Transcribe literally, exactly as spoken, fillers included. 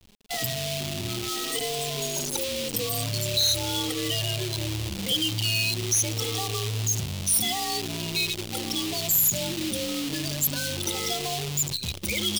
Sen benim bakamazsın, yıldızdan bakamaz. Beni